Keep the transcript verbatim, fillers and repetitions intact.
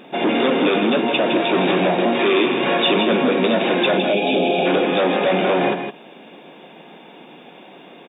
Lượng nhất cho thị trường dầu mỏ quốc tế chiếm gần bảy mươi lăm phần trăm tăng trưởng lượng dầu toàn cầu.